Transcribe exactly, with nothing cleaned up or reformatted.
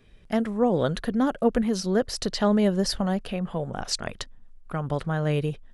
"And Roland could not open his lips to tell me of this when I came home last night," grumbled my lady.